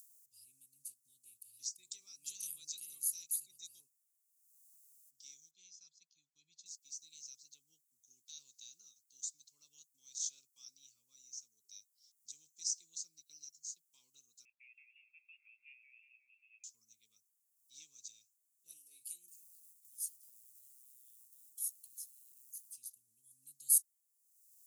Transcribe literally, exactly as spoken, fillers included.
भाई मैंने जितना देखा है इसके के बाद जो है वजन कम सा है, क्योंकि देखो गेहूं के हिसाब से कोई भी चीज पीसने के हिसाब से जब वो गोटा होता है ना तो उसमें थोड़ा बहुत मॉइस्चर, पानी, हवा ये सब होता है, जब वो पिस के वो सब निकल जाता है तो सिर्फ पाउडर होता है छोड़ने के बाद, ये वजह है यार। लेकिन जो मैंने पीसा था ना भाई, मैं आपसे कैसे इन सब चीज को बोलूं, हमने दस